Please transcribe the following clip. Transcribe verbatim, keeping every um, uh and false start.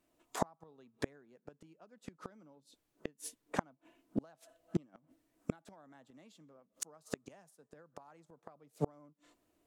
properly bury it. But the other two criminals, it's kind of left, you know, not to our imagination, but for us to guess that their bodies were probably thrown